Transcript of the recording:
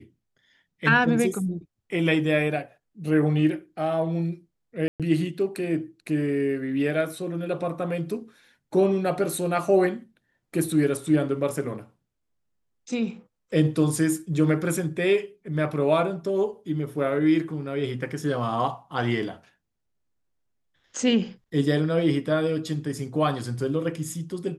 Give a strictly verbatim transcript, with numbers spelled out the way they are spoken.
Ah, bebé Entonces, conmigo. eh, la idea era reunir a un eh, viejito que, que viviera solo en el apartamento con una persona joven que estuviera estudiando en Barcelona. Sí. Entonces yo me presenté, me aprobaron todo y me fui a vivir con una viejita que se llamaba Adiela. Sí. Ella era una viejita de ochenta y cinco años, entonces los requisitos del